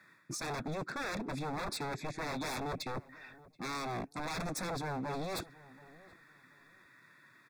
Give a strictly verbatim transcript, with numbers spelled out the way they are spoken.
sign up. You could, if you want to, if you feel like, yeah, I need to. Um, a lot of the times when we use